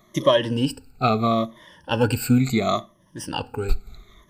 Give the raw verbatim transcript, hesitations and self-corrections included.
Die Baldi nicht. Aber, aber gefühlt ja. Das ist ein Upgrade.